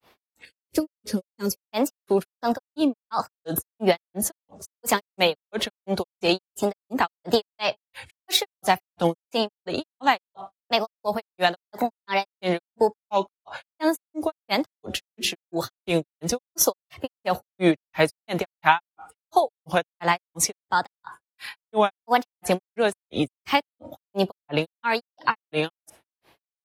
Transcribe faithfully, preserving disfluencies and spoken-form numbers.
中国成想从前期输出三个疫苗和资源策略，不想与美国争夺决疫情的领导的地位，这是在发动进一步的疫苗外交。美国国会议员的共和党人近日公布报告，将新冠源头支持武汉病毒研究所，并且呼吁开全面调查。后会带来详细的报道。另外，观察节目热线已经开通，欢迎拨打零二一二零。